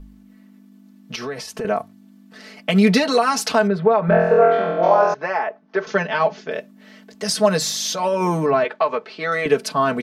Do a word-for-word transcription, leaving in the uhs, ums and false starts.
dressed it up. And you did last time as well. Methodology was that different outfit. But this one is so like of a period of time. We